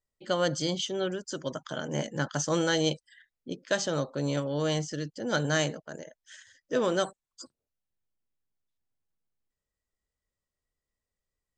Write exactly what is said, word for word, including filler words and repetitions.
メリカは人種のるつぼだからね、なんかそんなに一箇所の国を応援するっていうのはないのかね。でもなんか